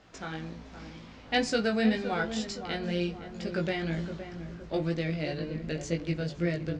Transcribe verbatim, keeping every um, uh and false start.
time. And so the women marched, and they took a banner over their head and that said, "Give us bread," but